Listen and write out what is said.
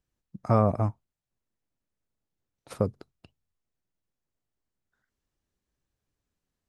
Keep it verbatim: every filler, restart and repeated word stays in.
اه اه. اتفضل.